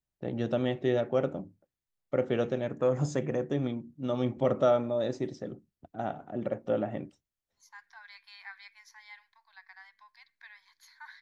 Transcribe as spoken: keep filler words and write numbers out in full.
Yo también estoy de acuerdo. Prefiero tener todos los secretos y me- no me importa no decírselo a- al resto de la gente. Exacto, habría que, habría que ensayar un poco la cara de póker, pero ya está.